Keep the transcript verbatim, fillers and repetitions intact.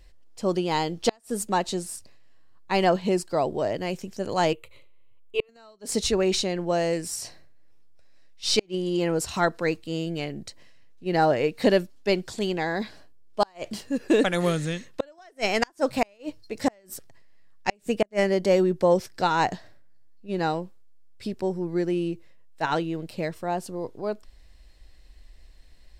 till the end, just as much as I know his girl would. And I think that, like, even though the situation was shitty and it was heartbreaking and, you know, it could have been cleaner, but but it wasn't. But it wasn't, and that's okay, because I think at the end of the day we both got, you know, people who really value and care for us. We're, we're